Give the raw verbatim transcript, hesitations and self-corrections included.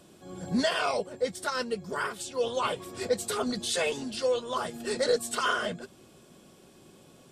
Now it's time to grasp your life. It's time to change your life. And it's time